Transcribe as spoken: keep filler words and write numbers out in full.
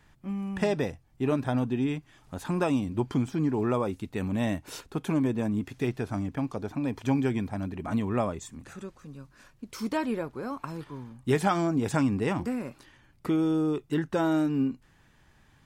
음. 패배 이런 단어들이 상당히 높은 순위로 올라와 있기 때문에 토트넘에 대한 이 빅데이터상의 평가도 상당히 부정적인 단어들이 많이 올라와 있습니다. 그렇군요. 두 달이라고요? 아이고. 예상은 예상인데요. 네. 그 일단